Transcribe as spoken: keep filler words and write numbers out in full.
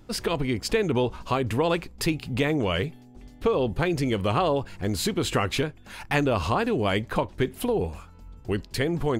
telescopic extendable hydraulic teak gangway, pearl painting of the hull and superstructure, and a hideaway cockpit floor. With ten point